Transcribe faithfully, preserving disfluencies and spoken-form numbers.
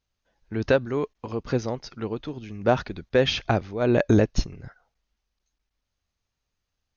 Le tableau représente le retour d'une barque de pêche à voile latine.